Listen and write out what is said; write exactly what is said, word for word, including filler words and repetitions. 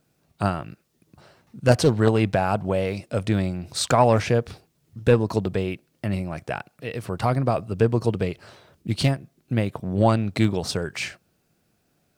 Um, that's a really bad way of doing scholarship, biblical debate, anything like that. If we're talking about the biblical debate, you can't make one Google search